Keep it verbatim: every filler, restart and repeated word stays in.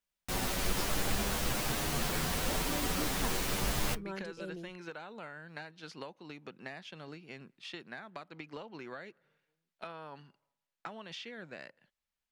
Because of the things that I learned, not just locally, but nationally, and shit now about to be globally, right? Um, I want to share that.